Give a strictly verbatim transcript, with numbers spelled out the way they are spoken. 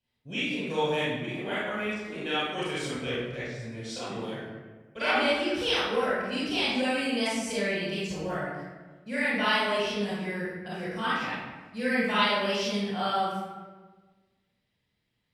We can go ahead and we can write our names clean. Now, of course, there's some data protections in there somewhere. But I mean, if you can't work, if you can't do everything necessary to get to work, you're in violation of your of your contract. You're in violation of